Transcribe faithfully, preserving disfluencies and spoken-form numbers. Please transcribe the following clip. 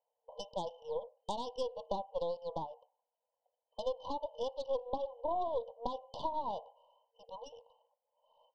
think I hear, and I get the thoughts that are in your mind. And then Thomas answered him, My Lord, my God. He believed.